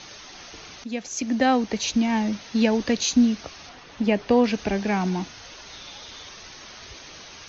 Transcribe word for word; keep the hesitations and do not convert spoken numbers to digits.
Я всегда уточняю, я уточник, я тоже программа.